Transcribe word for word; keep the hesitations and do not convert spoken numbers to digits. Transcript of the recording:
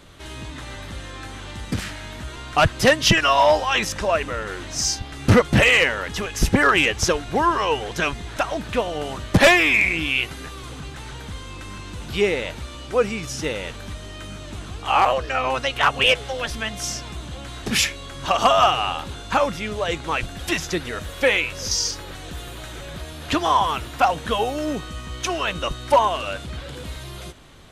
Attention all ice climbers! Prepare to experience a world of Falcon pain! Yeah, what he said. Oh no, they got reinforcements! Haha! How do you like my fist in your face? Come on, Falco! Join the fun!